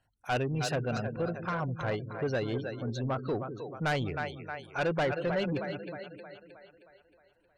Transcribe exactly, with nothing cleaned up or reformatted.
आरो निसा गोनांफोर फाहामथाय होजायै अनजिमाखौ नायो आरो बायफ्लेनाय